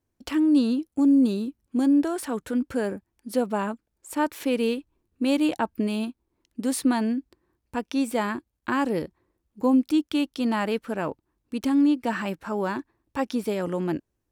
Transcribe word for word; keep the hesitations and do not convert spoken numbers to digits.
बिथांनि उननि मोनद' सावथुनफोर जवाब, सात फेरे, मेरे अपने, दुश्मन, पाकीजा आरो गोमती के किनारेफोराव बिथांनि गाहाय फावआ पाकीजायावल'मोन।